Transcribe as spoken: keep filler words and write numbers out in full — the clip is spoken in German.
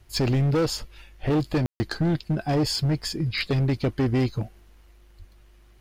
Zylinders hält den gekühlten Eismix in ständiger Bewegung.